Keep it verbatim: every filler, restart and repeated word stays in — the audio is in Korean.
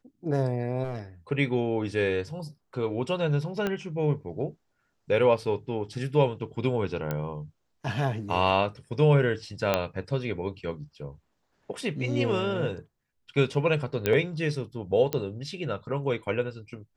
네. 그리고 이제 성, 그 오전에는 성산일출봉을 보고 내려와서 또 제주도 하면 또 고등어회잖아요. 아, 예. 아, 또 고등어회를 진짜 배 터지게 먹은 기억이 있죠. 혹시 예. 삐님은 그 저번에 갔던 여행지에서 또 먹었던 음식이나 그런 거에 관련해서 좀